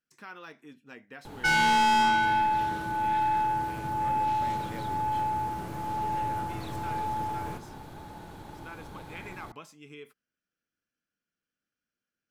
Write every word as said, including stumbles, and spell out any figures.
It's kind of like it's like that's where. I mean, it's not as it's not as it's not as much. And they're not busting your head.